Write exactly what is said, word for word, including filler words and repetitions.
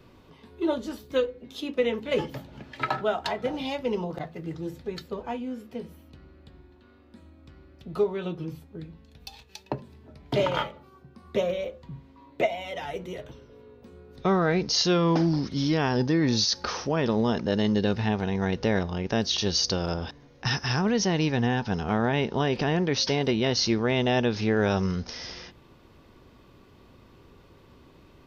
you know, just to keep it in place. Well, I didn't have any more Got to Be glue spray, so I used this Gorilla Glue spray. Bad, bad, bad idea. Alright, so, yeah, there's quite a lot that ended up happening right there. Like, that's just, uh... how does that even happen, alright? Like, I understand it, yes, you ran out of your, um...